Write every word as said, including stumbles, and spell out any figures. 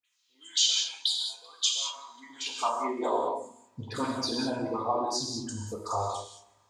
Mühlstein wuchs in einer deutschsprachigen jüdischen Familie auf, die traditionell ein liberales Judentum vertrat.